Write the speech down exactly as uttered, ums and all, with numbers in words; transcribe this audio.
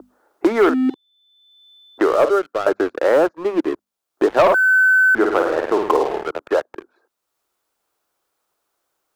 He or your other advisors as needed to help your financial goals and objectives.